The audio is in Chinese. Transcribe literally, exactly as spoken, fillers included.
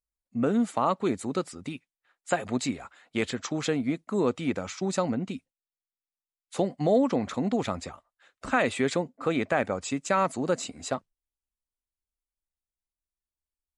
门阀贵族的子弟，再不济啊，也是出身于各地的书香门第。从某种程度上讲，太学生可以代表其家族的倾向。